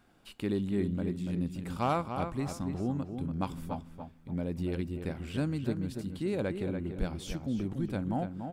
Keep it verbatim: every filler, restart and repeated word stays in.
qu'elle est liée à une maladie génétique rare appelée syndrome de Marfan, une maladie héréditaire jamais diagnostiquée à laquelle le père a succombé brutalement